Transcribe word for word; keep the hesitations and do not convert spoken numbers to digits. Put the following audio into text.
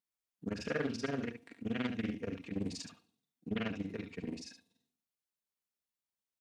مثال ذلك نادي الكنيسة. نادي الكنيسة